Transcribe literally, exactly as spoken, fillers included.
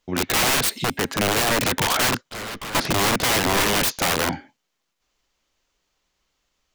publicadas y pretendían recoger todo el conocimiento del nuevo estado.